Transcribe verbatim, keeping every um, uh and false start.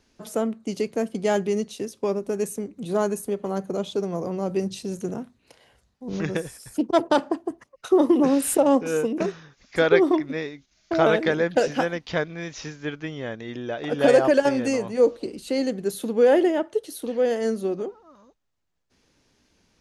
yapsam diyecekler ki gel beni çiz. Bu arada resim güzel resim yapan arkadaşlarım var. Onlar beni çizdiler. Onlara onlar sağ Ee, olsunlar. Kara ne kara Ay, kalem ka- çizene ka- kendini çizdirdin yani illa illa Kara yaptın kalem yani değil. o. Yok şeyle bir de sulu boyayla yaptı ki sulu boya en zoru.